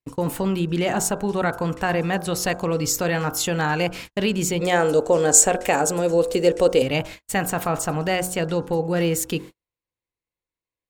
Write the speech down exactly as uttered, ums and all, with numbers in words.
inconfondibile, ha saputo raccontare mezzo secolo di storia nazionale, ridisegnando con sarcasmo i volti del potere, senza falsa modestia, dopo Guareschi